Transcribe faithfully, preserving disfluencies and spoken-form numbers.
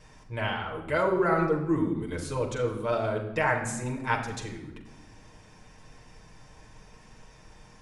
Now, go around the room in a sort of uh, dancing attitude.